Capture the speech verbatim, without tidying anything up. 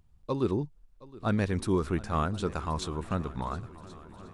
A little. I met him two or three times at the house of a friend of mine.